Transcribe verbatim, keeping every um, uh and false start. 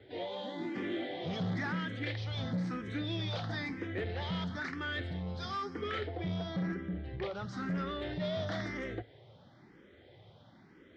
You got your dreams, so do your thing, and I've got mine, don't forget. But I'm so lonely.